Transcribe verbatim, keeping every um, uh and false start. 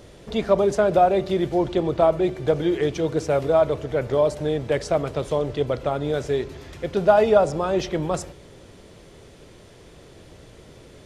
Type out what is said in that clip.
की खबरसां इदारे की रिपोर्ट के मुताबिक डब्ल्यू एच ओ के सरबराह डॉक्टर टेड्रोस ने डेक्सामेथासोन के बरतानिया से इब्तदाई आजमाइश के मस